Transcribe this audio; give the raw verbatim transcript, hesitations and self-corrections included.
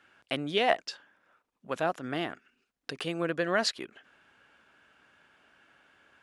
And yet, without the man, the king would have been rescued.